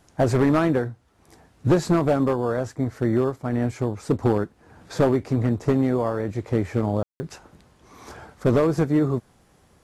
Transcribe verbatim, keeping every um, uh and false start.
As a reminder, this November we're asking for your financial support so we can continue our educational efforts. For those of you who